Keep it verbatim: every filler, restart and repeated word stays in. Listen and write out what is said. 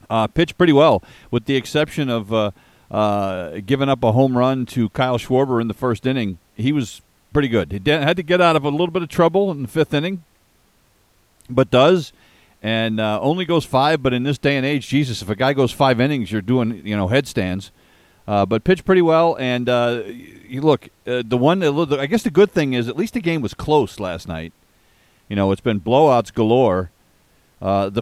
uh, pitched pretty well, with the exception of uh, uh, giving up a home run to Kyle Schwarber in the first inning. He was pretty good. He did, had to get out of a little bit of trouble in the fifth inning, but does, and uh, only goes five. But in this day and age, Jesus, if a guy goes five innings, you're doing you know headstands. Uh, but pitched pretty well, and uh, you look, uh, the one, I guess the good thing is at least the game was close last night. You know, it's been blowouts galore. Uh, the